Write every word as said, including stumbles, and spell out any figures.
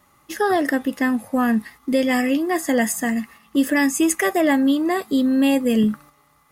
Hijo del capitán Juan de la Reina Salazar y Francisca de la Mina y Medel.